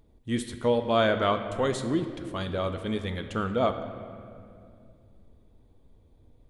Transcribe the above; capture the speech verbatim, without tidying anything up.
Used to call by about twice a week to find out if anything had turned up.